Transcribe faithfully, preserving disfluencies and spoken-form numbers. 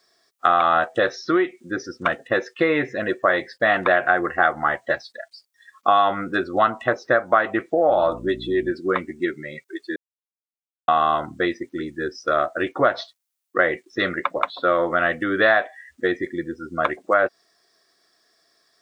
uh, test suite. This is my test case, and if I expand that, I would have my test steps. Um, there's one test step by default, which it is going to give me, which is um, basically this uh, request, right? Same request. So when I do that, basically this is my request.